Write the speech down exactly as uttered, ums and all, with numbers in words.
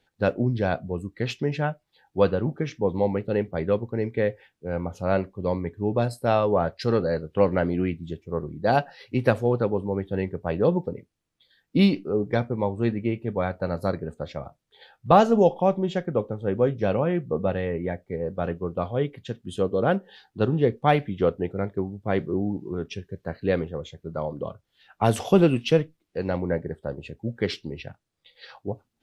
در اونجا بازو کشت میشه و در او کشت باز ما میتونیم پیدا بکنیم که مثلا کدام میکروب است و چرا در ادرار نمیروید دیگه چرا رویده. این تفاوت باز ما میتونیم که پیدا بکنیم. این گپ موضوع دیگه ای که باید در نظر گرفته شود. بعض اوقات میشه که دکتر صاحبای جراح برای یک برای گرده هایی که چرک بسیار دارن در اونجا یک پایپ ایجاد میکنن که اون پایپ او چرک تخلیه میشه به شکل دوامدار. از خود دو چرک نمونه گرفته میشه که او کشت میشه و